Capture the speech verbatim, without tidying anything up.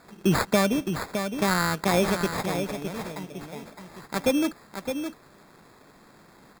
històric històric que, que és aquest, que és aquest artista. Aquest, aquest